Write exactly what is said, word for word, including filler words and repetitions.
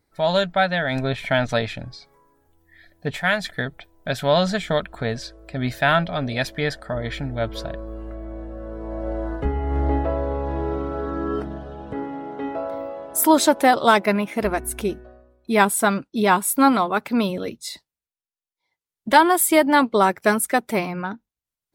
followed by their English translations. The transcript, as well as a short quiz, can be found on the S B S Croatian website. Slušate Lagani hrvatski. Ja sam Jasna Novak Milić. Danas jedna blagdanska tema.